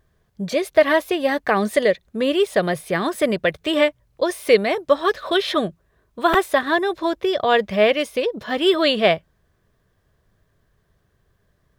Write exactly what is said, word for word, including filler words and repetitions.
जिस तरह से यह काउंसलर मेरी समस्याओं से निपटती है उससे मैं बहुत खुश हूँ। वह सहानुभूति और धैर्य से भरी हुई है।